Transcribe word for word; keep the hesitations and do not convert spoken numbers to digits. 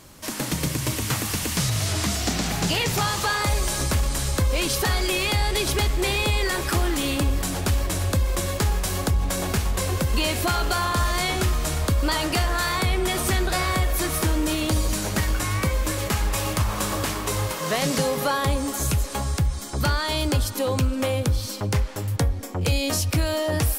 Geh vorbei, ich verliere dich mit Melancholie. Geh vorbei, mein Geheimnis enträtselst du nie. Wenn du weinst, wein nicht um mich, ich küsse